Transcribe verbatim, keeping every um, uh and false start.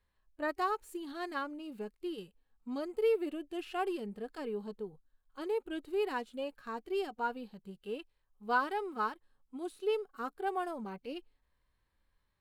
પ્રતાપસિંહા નામની વ્યક્તિએ મંત્રી વિરુદ્ધ ષડ્યંત્ર કર્યું હતું અને પૃથ્વીરાજને ખાતરી અપાવી હતી કે વારંવાર મુસ્લિમ આક્રમણો માટે